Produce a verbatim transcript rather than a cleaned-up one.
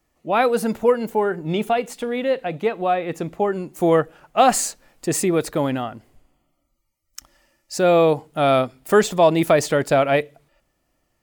Why it was important for Nephites to read it, I get why it's important for us to see what's going on. So, uh, first of all, Nephi starts out, I